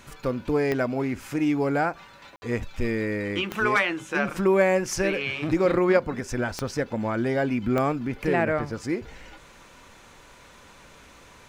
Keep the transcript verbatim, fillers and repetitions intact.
tontuela, muy frívola. Este, influencer. Que, influencer. Sí. Digo rubia porque se la asocia como a Legally Blonde, ¿viste? Claro. Una especie así.